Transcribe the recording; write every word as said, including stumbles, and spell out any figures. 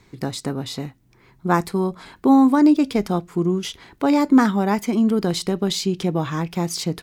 داشته باشه و تو به عنوان یک کتاب فروش باید مهارت این رو داشته باشی که با هر کس چطور